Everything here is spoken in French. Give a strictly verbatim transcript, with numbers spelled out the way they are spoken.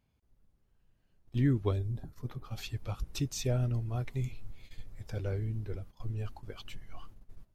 Liu Wen, photographié par Tiziano Magni, est à la une de la première couverture.